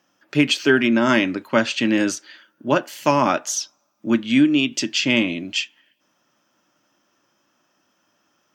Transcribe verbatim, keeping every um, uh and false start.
Page thirty-nine, the question is, what thoughts would you need to change